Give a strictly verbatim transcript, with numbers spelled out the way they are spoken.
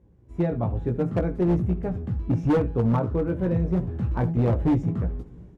bajo ciertas características y cierto marco de referencia, actividad física.